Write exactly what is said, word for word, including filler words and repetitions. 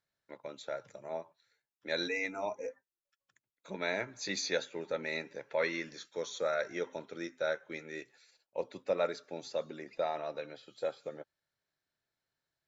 come concetto, no? Mi alleno e... Com'è? Sì, sì, assolutamente. Poi il discorso è io contro di te, quindi ho tutta la responsabilità, no, del mio successo, del mio